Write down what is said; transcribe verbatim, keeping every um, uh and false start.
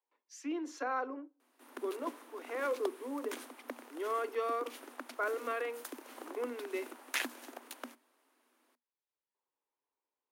Sine Saloum ko nokku heewɗo duuɗe Niodior, Palmarin, Moundé.